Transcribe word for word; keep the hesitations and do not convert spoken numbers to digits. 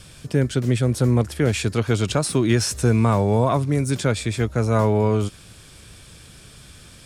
Ty przed miesiącem martwiłaś się trochę, że czasu jest mało, a w międzyczasie się okazało, że